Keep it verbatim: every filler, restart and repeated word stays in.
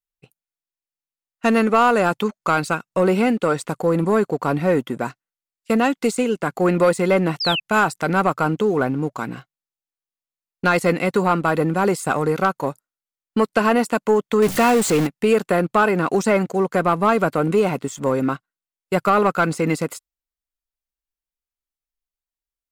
Hänen vaalea tukkansa oli hentoista kuin voikukan höytyvä ja näytti siltä kuin voisi lennähtää päästä navakan tuulen mukana. Naisen etuhampaiden välissä oli rako, mutta hänestä puuttui täysin piirteen parina usein kulkeva vaivaton viehätysvoima ja kalvakansiniset